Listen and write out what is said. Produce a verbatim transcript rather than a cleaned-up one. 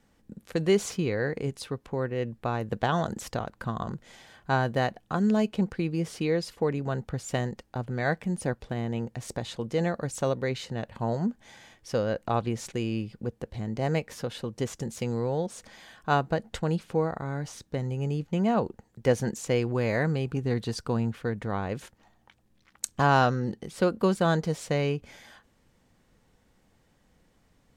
For this year, it's reported by the balance dot com uh, that unlike in previous years, forty-one percent of Americans are planning a special dinner or celebration at home. So obviously with the pandemic, social distancing rules, uh, but twenty-four are spending an evening out. Doesn't say where, maybe they're just going for a drive. Um, so it goes on to say,